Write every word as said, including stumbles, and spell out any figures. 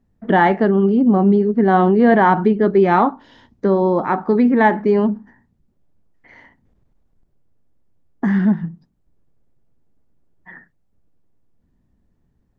Try करूंगी, mummy को खिलाऊंगी, और आप भी कभी आओ तो आपको भी खिलाती हूँ।